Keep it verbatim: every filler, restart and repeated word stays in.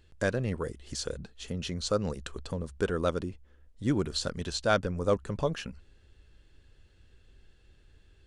"At any rate," he said, changing suddenly to a tone of bitter levity, "you would have sent me to stab him without compunction."